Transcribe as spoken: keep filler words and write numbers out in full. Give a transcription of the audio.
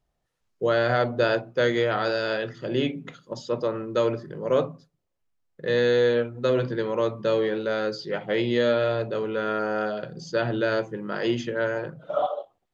وهبدأ أتجه على الخليج، خاصة دولة الإمارات. آه، دولة الإمارات دولة سياحية، دولة سهلة في المعيشة،